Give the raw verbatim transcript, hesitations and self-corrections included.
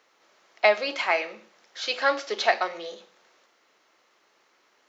Every time she comes to check on me.